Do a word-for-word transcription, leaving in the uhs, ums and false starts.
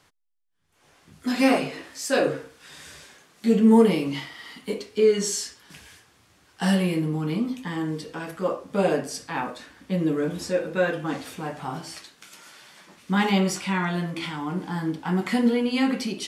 Okay, so good morning. It is early in the morning and I've got birds out in the room, so a bird might fly past. My name is Carolyn Cowan and I'm a Kundalini yoga teacher.